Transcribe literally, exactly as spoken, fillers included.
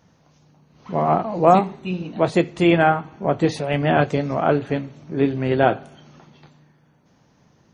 وستين وتسعمائة وألف للميلاد.